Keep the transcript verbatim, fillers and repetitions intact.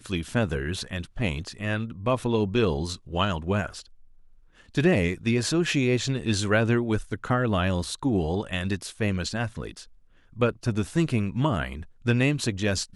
flea feathers and paint, and Buffalo Bill's Wild West. Today, the association is rather with the Carlisle School and its famous athletes, but to the thinking mind, the name suggests